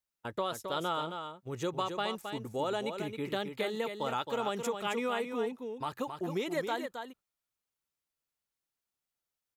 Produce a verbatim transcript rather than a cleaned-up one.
धाकटो आसतना म्हज्या बापायन फुटबॉल आनी क्रिकेटांत केल्ल्या पराक्रमांच्यो काणयो आयकूंक म्हाका उमेद येताली.